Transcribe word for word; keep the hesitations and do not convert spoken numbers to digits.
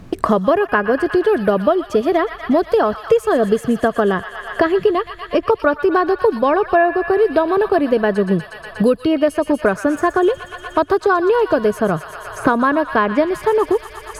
ଖବରକାଗଜଟିର double ଚେହେରା ମୋତେ ଅତିଶୟ ବିସ୍ମିତ କଲା, କାହିଁକିନା ଏକ ପ୍ରତିବାଦକୁ ବଳ ପ୍ରୟୋଗ କରି ଦମନ କରିଦେବା ଯୋଗୁଁ ଗୋଟିଏ ଦେଶକୁ ପ୍ରଶଂସା କଲେ ଅଥଚ ଅନ୍ୟ ଏକ ଦେଶର ସମାନ କାର୍ଯ୍ୟାନୁଷ୍ଠାନକୁ